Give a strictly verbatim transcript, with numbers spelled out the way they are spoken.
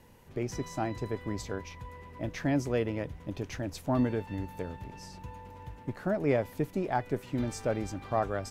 basic scientific research and translating it into transformative new therapies. We currently have fifty active human studies in progress